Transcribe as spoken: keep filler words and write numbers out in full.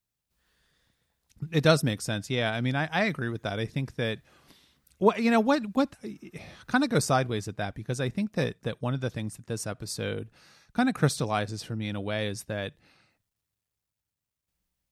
It does make sense. Yeah. I mean, I, I agree with that. I think that, what, you know, what, what kind of goes sideways at that, because I think that, that one of the things that this episode kind of crystallizes for me in a way is that